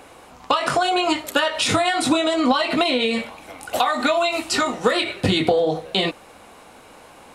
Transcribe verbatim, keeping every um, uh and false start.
by claiming that trans women like me are going to rape people in